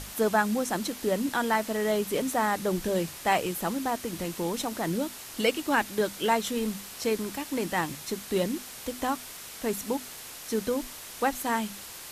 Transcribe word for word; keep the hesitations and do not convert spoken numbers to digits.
Giờ vàng mua sắm trực tuyến Online Friday diễn ra đồng thời tại sáu mươi ba tỉnh, thành phố trong cả nước. Lễ kích hoạt được livestream trên các nền tảng trực tuyến TikTok, Facebook, YouTube, website.